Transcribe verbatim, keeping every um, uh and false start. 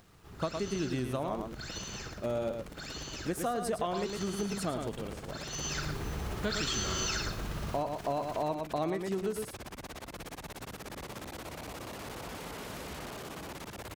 katledildiği zaman e, ve sadece Ahmet Yıldız'ın bir tane fotoğrafı var. Kaç yaşında? A, a, a, Ahmet Yıldız